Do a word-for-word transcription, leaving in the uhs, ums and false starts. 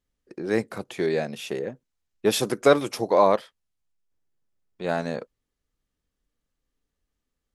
renk katıyor yani şeye. Yaşadıkları da çok ağır. Yani